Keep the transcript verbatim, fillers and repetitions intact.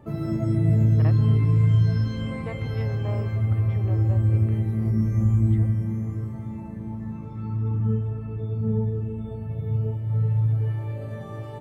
Claro, ya que yo una vez escuché una frase y pues me gustó mucho.